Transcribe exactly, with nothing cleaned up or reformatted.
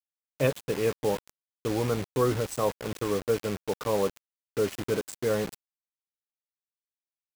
At the airport, the woman threw herself into revision for college so she could experience